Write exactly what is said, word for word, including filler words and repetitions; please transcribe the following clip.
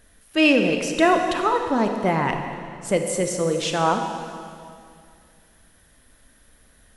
"Felix, don't talk like that," said Cicely Shaw.